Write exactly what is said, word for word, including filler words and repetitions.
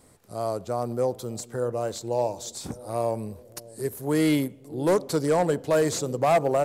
uh, John Milton's Paradise Lost. Um, if we look to the only place in the Bible